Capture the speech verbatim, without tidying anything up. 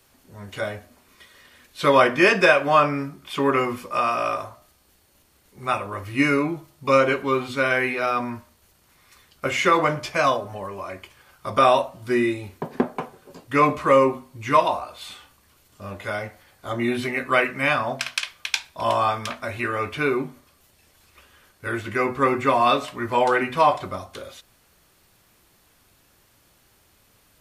Okay. So I did that one sort of, uh, not a review, but it was a, um, a show and tell, more like, about the GoPro Jaws. Okay. I'm using it right now on a Hero two. There's the GoPro Jaws. We've already talked about this.